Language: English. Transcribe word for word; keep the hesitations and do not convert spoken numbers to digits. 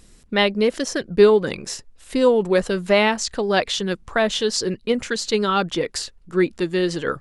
Magnificent buildings, filled with a vast collection of precious and interesting objects, greet the visitor.